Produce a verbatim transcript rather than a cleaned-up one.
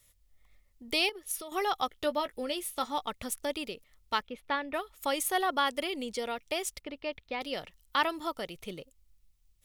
ଦେବ୍ ଷୋହଳ ଅକ୍ଟୋବର ଉଣେଇଶଶହ ଅଠସ୍ତରିରେ ପାକିସ୍ତାନର ଫୈସଲାବାଦରେ ନିଜର ଟେଷ୍ଟ କ୍ରିକେଟ୍ କ୍ୟାରିୟର ଆରମ୍ଭ କରିଥିଲେ ।